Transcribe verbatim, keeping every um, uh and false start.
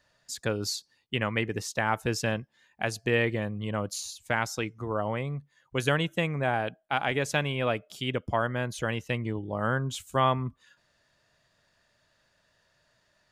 because, you know, maybe the staff isn't as big and, you know, it's fastly growing. Was there anything that, I guess, any like key departments or anything you learned from